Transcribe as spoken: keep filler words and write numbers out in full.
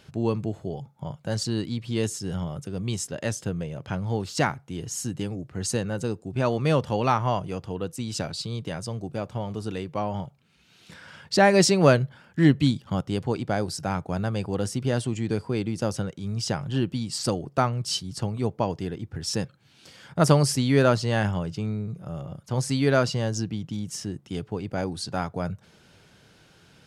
不温不火、哦、但是 E P S、哦、这个 miss 的 estimate、啊、盘后下跌 百分之四点五， 那这个股票我没有投啦、哦、有投的自己小心一点、啊、这种股票通常都是雷包、哦。下一个新闻，日币、哦、跌破一百五十大关，那美国的 C P I 数据对汇率造成了影响，日币首当其冲又暴跌了 百分之一。那从十一月到现在、哦、已经呃，从十一月到现在日币第一次跌破一百五十大关。